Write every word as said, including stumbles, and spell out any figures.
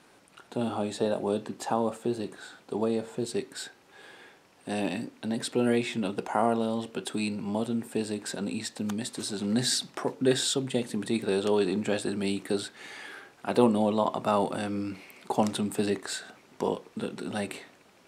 I don't know how you say that word, the Tao of Physics, the way of physics. Uh, an exploration of the parallels between modern physics and Eastern mysticism. This pro this subject in particular has always interested me because I don't know a lot about um, quantum physics, but the, the, like